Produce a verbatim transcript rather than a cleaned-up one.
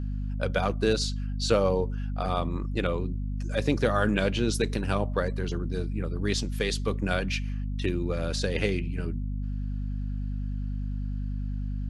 about this. So, um, you know, I think there are nudges that can help, right? There's a, the, you know, the recent Facebook nudge to uh, say, hey, you know,